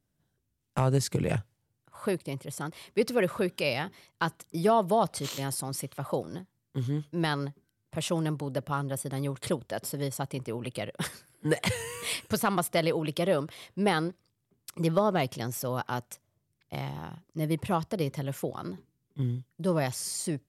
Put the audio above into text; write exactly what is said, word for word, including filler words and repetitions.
Ja, det skulle jag. Sjukt intressant. Vet du vad det sjuka är? Att jag var typ i en sån situation. Mm-hmm. Men personen bodde på andra sidan jordklotet. Så vi satt inte i olika rum. Nej. På samma ställe i olika rum. Men det var verkligen så att eh, när vi pratade i telefon. Mm. Då var jag super